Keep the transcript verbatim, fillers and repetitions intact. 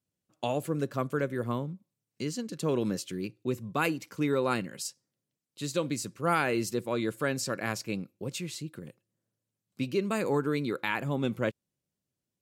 all from the comfort of your home, isn't a total mystery with Byte clear aligners. Just don't be surprised if all your friends start asking, what's your secret? Begin by ordering your at-home impression